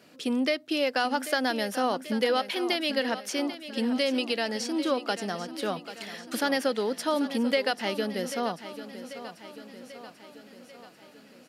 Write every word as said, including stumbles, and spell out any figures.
빈대 피해가 확산하면서 빈대와 팬데믹을 합친 빈데믹이라는 신조어까지 나왔죠. 부산에서도 처음 빈대가 발견돼서